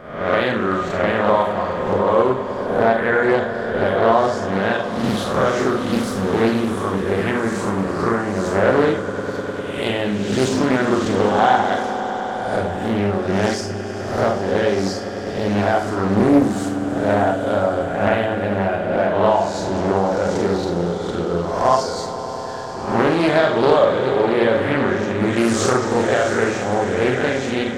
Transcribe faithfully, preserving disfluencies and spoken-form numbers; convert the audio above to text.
Andrews hand off below that area that draws, and that keeps pressure, keeps the bleed from the hemorrhage from occurring as readily. And just remember to go back, uh, you know, the next couple of days, and you have to remove that uh, band and that, that loss, and you don't want that to go to the, to the process. When you have blood or you have hemorrhage, and you do surgical castration, all the eight things you need